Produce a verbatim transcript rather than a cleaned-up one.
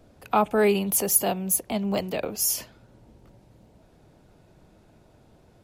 operating systems, and Windows.